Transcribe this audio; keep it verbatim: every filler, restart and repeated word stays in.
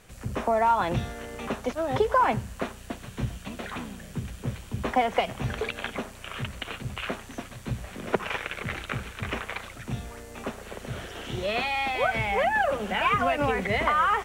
Pour it all in. Just right. Keep going. Okay, that's good. Yeah. Woo-hoo! That, that was working good. Awesome.